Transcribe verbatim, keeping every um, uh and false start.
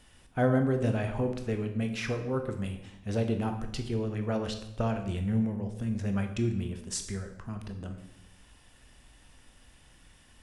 I remember that I hoped they would make short work of me, as I did not particularly relish the thought of the innumerable things they might do to me if the spirit prompted them.